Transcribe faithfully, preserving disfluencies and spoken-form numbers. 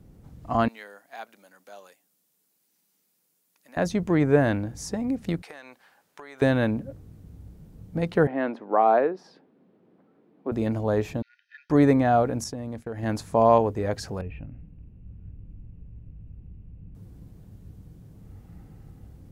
on your abdomen or belly. And as you breathe in, seeing if you can breathe in and make your hands rise with the inhalation, breathing out and seeing if your hands fall with the exhalation.